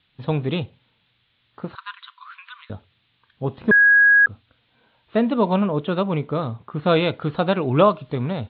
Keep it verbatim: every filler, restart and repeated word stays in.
성들이 그 사다를 자꾸 흔듭니다. 어떻게 샌드버거는 어쩌다 보니까 그 사이에 그 사다를 올라갔기 때문에